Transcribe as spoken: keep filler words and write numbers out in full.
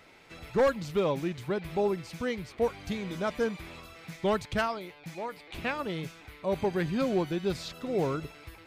Gordonsville leads Red Bowling Springs fourteen to nothing. Lawrence County, Lawrence County up over Hillwood. They just scored